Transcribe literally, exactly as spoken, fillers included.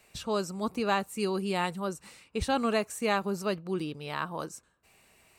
motivációhiányhoz és anorexiához vagy bulimiához.